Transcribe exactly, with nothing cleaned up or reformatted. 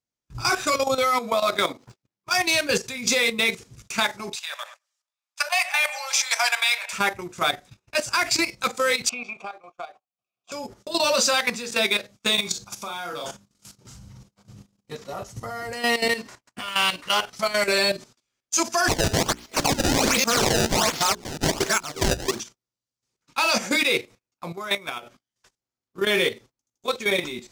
Hello there and welcome. My name is D J Nick Techno Taylor. Today I'm going to show you how to make a techno track. It's actually a very cheesy techno track. So hold on a second just to get things fired up. Get that fired in and that fired in. So first, and a hoodie. I'm wearing that. Really, what do I need?